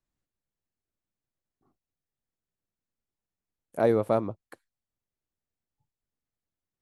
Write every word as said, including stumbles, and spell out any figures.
ايوه فاهمه.